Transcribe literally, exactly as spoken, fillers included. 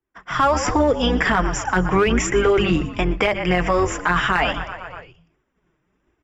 Household incomes are growing slowly and debt levels are high.